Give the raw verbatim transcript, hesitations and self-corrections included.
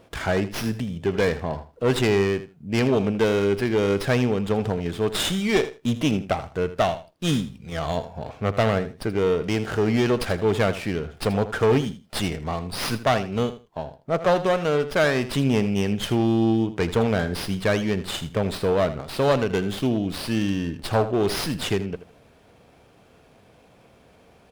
台之力，对不对哈？而且连我们的这个蔡英文总统也说，七月一定打得到疫苗哈。那当然，这个连合约都采购下去了，怎么可以解盲失败呢？哦，那高端呢，在今年年初北中南十一家医院启动收案了，收案的人数是超过四千人。